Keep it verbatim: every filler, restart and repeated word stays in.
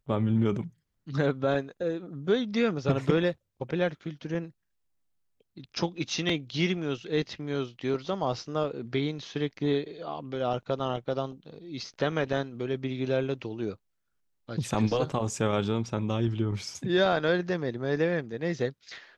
Ben bilmiyordum. Ben e, böyle diyorum sana, böyle popüler kültürün çok içine girmiyoruz, etmiyoruz diyoruz ama aslında beyin sürekli ya, böyle arkadan arkadan e, istemeden böyle bilgilerle doluyor Sen bana açıkçası. tavsiye ver canım. Sen daha iyi biliyormuşsun. Yani öyle demeyelim, öyle demeyelim de neyse.